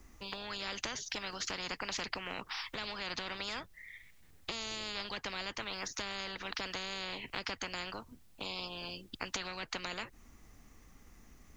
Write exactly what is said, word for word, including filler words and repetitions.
muy altas que me gustaría ir a conocer, como la Mujer Dormida. Eh, en Guatemala también está el volcán de Acatenango, en Antigua Guatemala.